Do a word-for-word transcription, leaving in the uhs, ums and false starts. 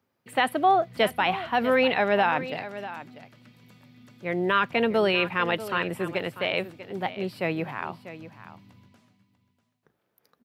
Accessible just by hovering over the object. You're not going to believe how much time this is going to save. Let me show you how.